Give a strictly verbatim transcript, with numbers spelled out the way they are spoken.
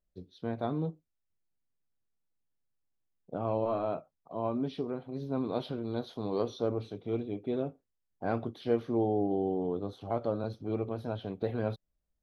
سمعت عنه. هو هو مش إبراهيم حفيظ ده من أشهر الناس في موضوع السايبر سيكيورتي وكده. يعني أنا كنت شايف له تصريحات على الناس بيقولك مثلا عشان تحمي